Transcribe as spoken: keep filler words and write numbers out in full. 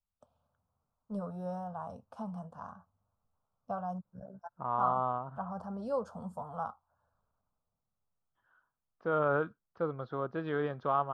纽约来看看他，要来纽约玩啊，然后他们又重逢了。这这怎么说？这就有点抓马